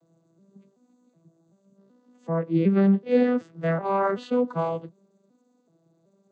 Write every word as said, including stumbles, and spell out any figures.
For even if there are so-called